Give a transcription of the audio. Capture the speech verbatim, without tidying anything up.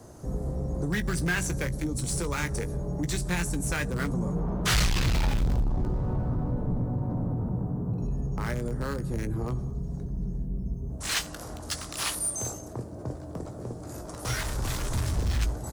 The Reaper's mass effect fields are still active. We just passed inside their envelope. Eye of the hurricane, huh?